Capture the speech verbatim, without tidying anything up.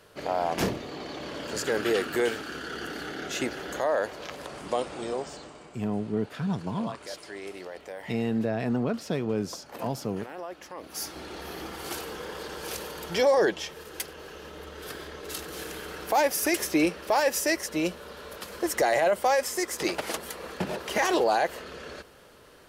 Um, it's going to be a good, cheap car. Bunk wheels. You know, we're kind of lost. I like that three eighty right there. And uh, and the website was also. And I like trunks. George. five sixty, five sixty. This guy had a five sixty Cadillac.